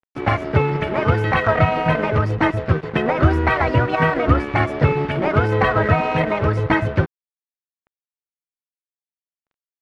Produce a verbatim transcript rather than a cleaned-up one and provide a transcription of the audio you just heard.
Me gusta correr, me gustas tú. Me gusta la lluvia, me gustas tú. Me gusta volver, me gustas tú.